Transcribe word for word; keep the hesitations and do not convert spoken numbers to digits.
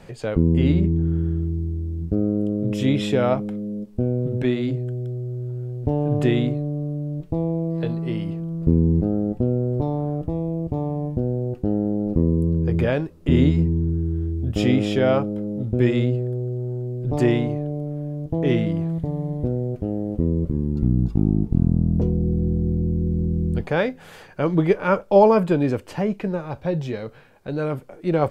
So E, G sharp, B, D, and E. Again, E, G sharp, B, D, E. Okay, and we get, all I've done is I've taken that arpeggio and then I've, you know, I've